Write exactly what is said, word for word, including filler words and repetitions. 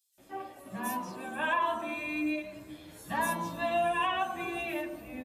That's where I'll be. That's where I'll be if you